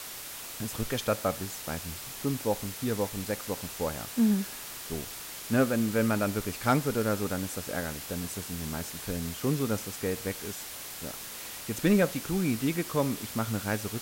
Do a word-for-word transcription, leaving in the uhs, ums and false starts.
ist rückerstattbar bis, weiß nicht, fünf Wochen, vier Wochen, sechs Wochen vorher. Mhm. So. Ne, wenn, wenn man dann wirklich krank wird oder so, dann ist das ärgerlich. Dann ist das in den meisten Fällen schon so, dass das Geld weg ist. Ja. Jetzt bin ich auf die kluge Idee gekommen, ich mache eine Reiserück-